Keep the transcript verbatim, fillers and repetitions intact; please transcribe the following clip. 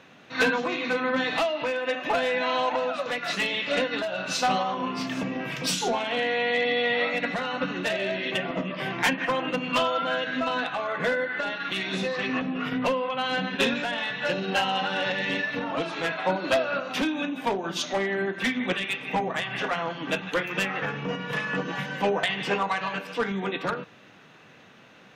Then a wheel and a rag, oh well, they play all those Mexican love songs, swinging from the lady. And from the moment my heart heard that music, oh well, I knew that tonight was meant for love. Two and four square, two when they get four hands around, left ring there, four hands in a right on left through when you turn.